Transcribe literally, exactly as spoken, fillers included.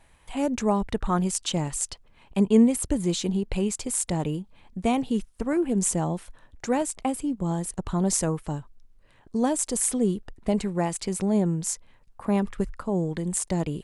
Head dropped upon his chest, and in this position he paced his study. Then he threw himself, dressed as he was, upon a sofa, less to sleep than to rest his limbs, cramped with cold and study.